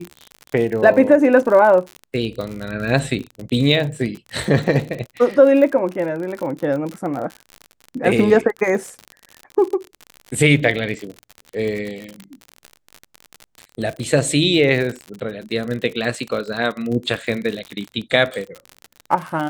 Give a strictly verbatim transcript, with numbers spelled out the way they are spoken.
pero... La pizza sí la has probado. Sí, con ananá sí, con piña sí. Tú, tú dile como quieras, dile como quieras, no pasa nada. Al fin eh, ya sé qué es. Sí, está clarísimo. Eh, la pizza sí es relativamente clásico, ya mucha gente la critica, pero... Ajá.